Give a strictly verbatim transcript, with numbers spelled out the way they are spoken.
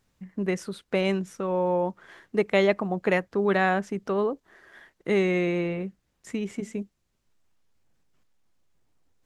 de suspenso, de que haya como criaturas y todo. Eh, sí, sí, sí.